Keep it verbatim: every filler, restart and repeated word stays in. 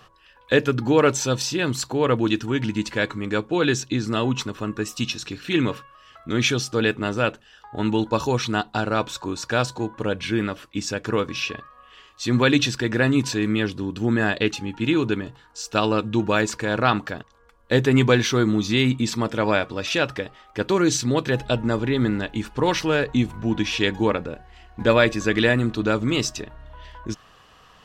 Этот город совсем скоро будет выглядеть как мегаполис из научно-фантастических фильмов, но еще сто лет назад он был похож на арабскую сказку про джиннов и сокровища. Символической границей между двумя этими периодами стала Дубайская рамка. Это небольшой музей и смотровая площадка, которые смотрят одновременно и в прошлое, и в будущее города. Давайте заглянем туда вместе.